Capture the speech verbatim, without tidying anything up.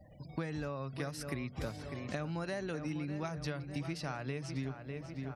Quello che ho scritto è un modello di linguaggio artificiale sviluppato